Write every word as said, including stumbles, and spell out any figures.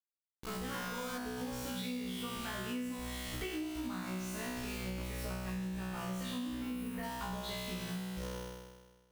Coordenadora do curso de jornalismo. Tem muito mais, né? Que a professora Carmen trabalha. Seja muito bem-vinda à Bom Dia Firma.